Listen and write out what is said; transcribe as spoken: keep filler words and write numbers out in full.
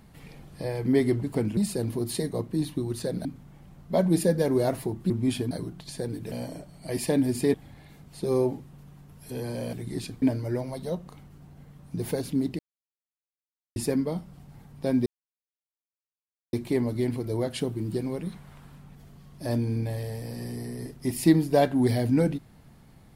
uh, make a big contribution, and for the sake of peace, we would send them. But we said that we are for contribution. I would send it. Uh, I sent he said so. Uh, delegation and Malong Majok, the first meeting in December. Then they, they came again for the workshop in January, and uh, it seems that we have not